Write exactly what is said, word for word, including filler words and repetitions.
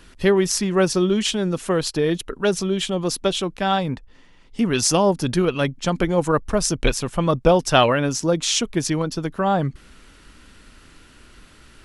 Here we see resolution in the first stage, but resolution of a special kind. He resolved to do it like jumping over a precipice or from a bell tower, and his legs shook as he went to the crime.